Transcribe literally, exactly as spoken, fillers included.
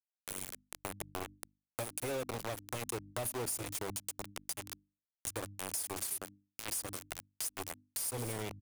Caleb was planted Buffalo City Church. He's got a master's from Minnesota Seminary.